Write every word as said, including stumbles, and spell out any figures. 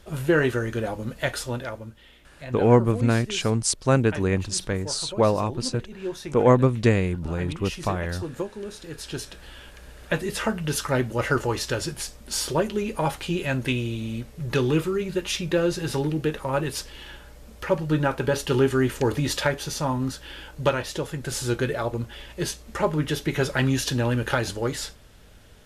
A very, very good album. Excellent album. And the orb of night shone splendidly into space, while opposite, the orb of day blazed with fire. She's an excellent vocalist. It's just, it's hard to describe what her voice does. It's slightly off-key, and the delivery that she does is a little bit odd. It's probably not the best delivery for these types of songs, but I still think this is a good album. It's probably just because I'm used to Nellie McKay's voice.